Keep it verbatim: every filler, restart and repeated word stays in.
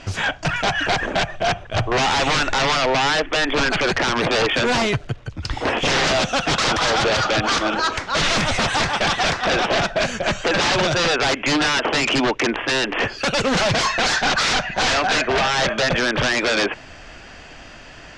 Well, I want I want a live Benjamin for the conversation. Right. Benjamin. Because I will say this, I do not think he will consent. I don't think live Benjamin Franklin is